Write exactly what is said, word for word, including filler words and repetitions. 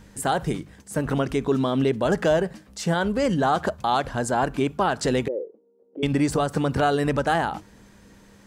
साथ ही संक्रमण के कुल मामले बढ़कर छियानवे लाख आठ हजार के पार चले गए। केंद्रीय स्वास्थ्य मंत्रालय ने बताया